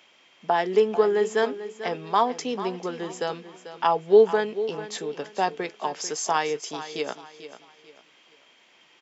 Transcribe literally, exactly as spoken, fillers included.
Bilingualism and multilingualism are woven into the fabric of society here.